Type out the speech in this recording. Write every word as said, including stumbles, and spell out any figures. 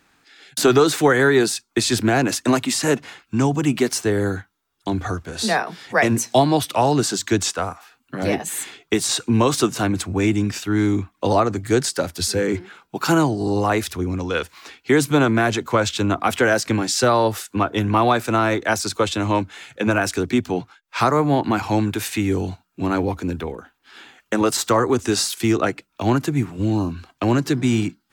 So those four areas, it's just madness. And like you said, nobody gets there on purpose. No, right. And almost all this is good stuff, right? Yes. It's most of the time it's wading through a lot of the good stuff to say, mm-hmm. what kind of life do we want to live? Here's been a magic question I've started asking myself, my, and my wife and I ask this question at home, and then I ask other people, how do I want my home to feel when I walk in the door? And let's start with this feel like, I want it to be warm. I want it to be